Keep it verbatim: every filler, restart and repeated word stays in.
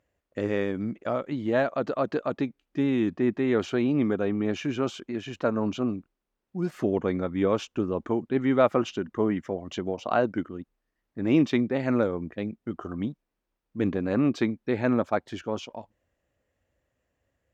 Øhm, og ja, og, og, det, og det, det, det, det er jeg jo så enig med dig i, men jeg synes også, jeg synes, der er nogle sådan udfordringer, vi også støder på. Det er vi i hvert fald stødt på i forhold til vores eget byggeri. Den ene ting, det handler jo omkring økonomi, men den anden ting, det handler faktisk også om